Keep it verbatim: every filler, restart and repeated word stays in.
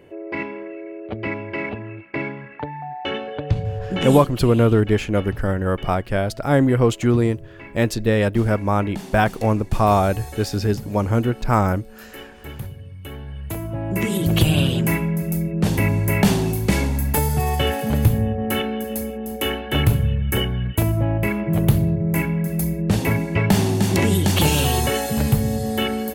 And welcome to another edition of the Current Era Podcast. I am your host, Julian, and today I do have Monty back on the pod. This is his one hundredth time. The game. The game.